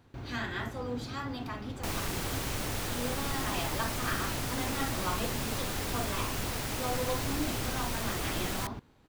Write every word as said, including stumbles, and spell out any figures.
หาโซลูชันในการที่จะเรียกว่าอะไรอะรักษาพนักงานของเราให้ดีที่สุดทุกคนแหละเรารู้ว่าเขาเหนื่อยกับเราขนาดไหนอะเนาะ